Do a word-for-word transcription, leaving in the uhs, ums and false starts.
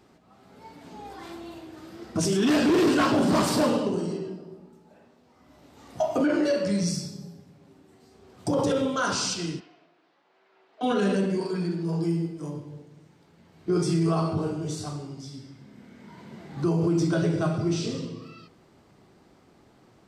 Parce que l'église n'a pas façon de même l'église, côté marché, on l'a dit dans réunion. Il dit il va apprendre samedi. Donc, il dit qu'il a prêché.